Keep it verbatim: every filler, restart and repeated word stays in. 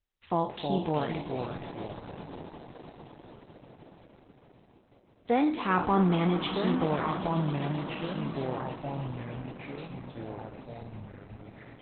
Alt keyboard. Then tap on Manage Keyboard.